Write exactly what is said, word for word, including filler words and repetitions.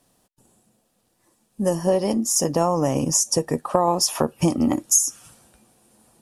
The hooded Sodoles took a cross for penitence.